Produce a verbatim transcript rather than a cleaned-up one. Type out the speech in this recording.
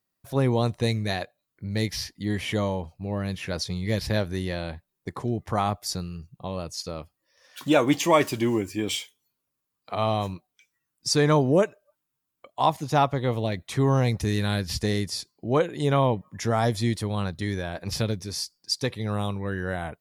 definitely one thing that makes your show more interesting. You guys have the uh, the cool props and all that stuff. Yeah, we try to do it. Yes. Um. So you know what? Off the topic of like touring to the United States, what you know drives you to want to do that instead of just sticking around where you're at?